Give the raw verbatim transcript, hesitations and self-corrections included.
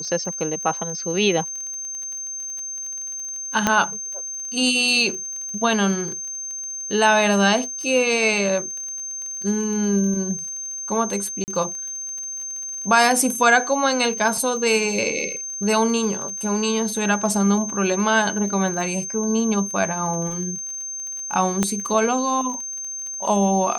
sucesos que le pasan en su vida. Ajá. Y bueno, n- la verdad es que, mm, ¿cómo te explico? Vaya, si fuera como en el caso de, de un niño, que un niño estuviera pasando un problema, ¿recomendarías que un niño fuera a un, a un psicólogo o